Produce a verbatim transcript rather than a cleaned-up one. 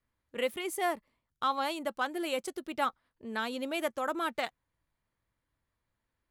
Referee sir, அவன் இந்த பந்துல எச்ச துப்பிட்டான். நான் இனிமே இத தொட மாட்டேன்.